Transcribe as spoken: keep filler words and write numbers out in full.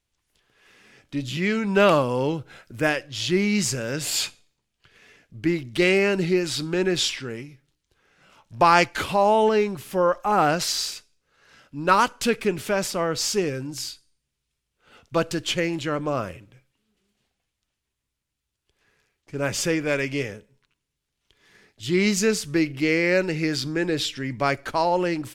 Did you know that Jesus began his ministry by calling for us not to confess our sins, but to change our mind? Can I say that again? Jesus began his ministry by calling